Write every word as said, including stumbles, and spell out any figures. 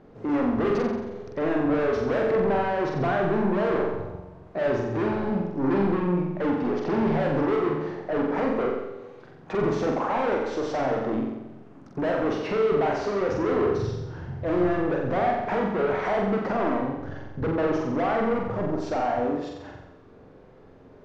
in Britain and was recognized by the world as the leading atheist. He had delivered a paper to the Socratic Society that was chaired by C S Lewis, and that paper had become the most widely publicized